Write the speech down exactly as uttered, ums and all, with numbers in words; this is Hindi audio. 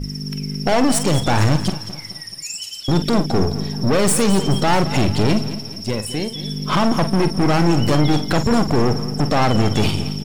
पौलुस कहता है कि भूतों को वैसे ही उतार फेंके जैसे हम अपने पुराने गंदे कपड़ों को उतार देते हैं।